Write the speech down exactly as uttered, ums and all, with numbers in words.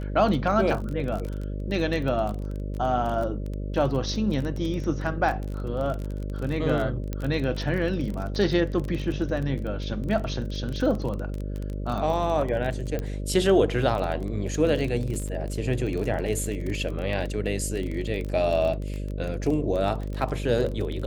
然后你刚刚讲的那个那个那个呃叫做新年的第一次参拜和和那个、嗯、和那个成人礼嘛，这些都必须是在那个神庙神神社做的。啊、哦，原来是这。其实我知道了，你说的这个意思呀，其实就有点类似于什么呀？就类似于这个，呃，中国它不是有一个